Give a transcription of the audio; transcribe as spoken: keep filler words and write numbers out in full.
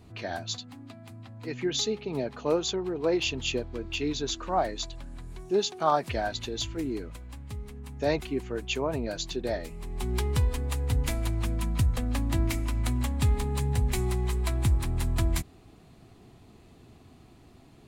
Cast. If you're seeking a closer relationship with Jesus Christ, this podcast is for you. Thank you for joining us today.